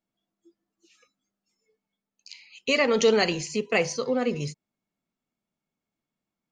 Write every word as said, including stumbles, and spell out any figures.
Erano giornalisti presso una rivista.